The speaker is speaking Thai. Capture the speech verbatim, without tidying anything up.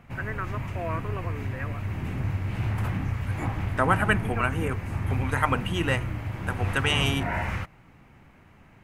แน่นอนว่าคอต้องระวังอยู่แล้วอ่ะแต่ว่าถ้าเป็นผมนะพี่ผมผมจะทำเหมือนพี่เลยแต่ผมจะไม่